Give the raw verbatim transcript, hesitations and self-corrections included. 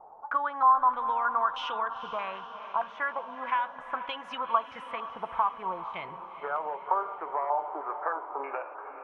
going on on the Lower North Shore today. I'm sure that you have some things you would like to say to the population. Yeah, well, first of all, to the person that